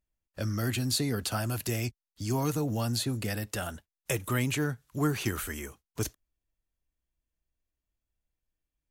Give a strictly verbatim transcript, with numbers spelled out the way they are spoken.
Emergency or time of day, you're the ones who get it done. At Grainger, we're here for you with